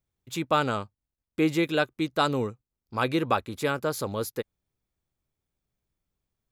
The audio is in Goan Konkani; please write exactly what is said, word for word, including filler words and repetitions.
ची पानां, पेजेक लागपी तांदूळ, मागीर बाकीचें आतां समज तें